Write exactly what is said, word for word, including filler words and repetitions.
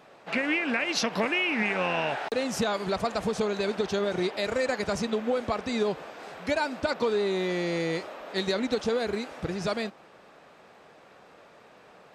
¡Qué bien la hizo Colidio! La falta fue sobre el Diablito Echeverri. Herrera, que está haciendo un buen partido. Gran taco de el Diablito Echeverri, precisamente.